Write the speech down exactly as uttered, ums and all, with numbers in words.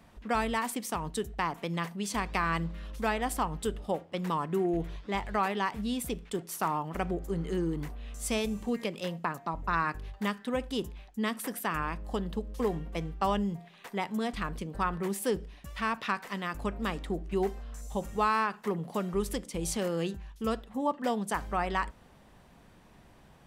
ร้อยละ สิบสองจุดแปด เป็นนักวิชาการร้อยละ สองจุดหก เป็นหมอดูและร้อยละ ยี่สิบจุดสอง ระบุอื่นๆเช่นพูดกันเองปากต่อปากนักธุรกิจนักศึกษาคนทุกกลุ่มเป็นต้นและเมื่อถามถึงความรู้สึกถ้าพรรคอนาคตใหม่ถูกยุบพบว่ากลุ่มคนรู้สึกเฉยๆลดฮวบลงจากร้อยละ